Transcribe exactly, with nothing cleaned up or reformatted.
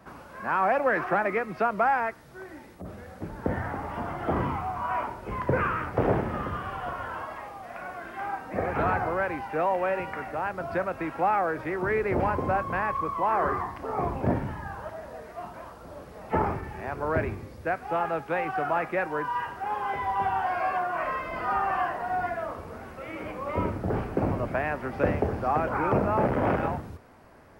Now Edwards trying to give him some back. Here's Doc Moretti still waiting for Simon Timothy Flowers. He really wants that match with Flowers. And Moretti steps on the face of Mike Edwards. Some of the fans are saying, Dodge good enough now.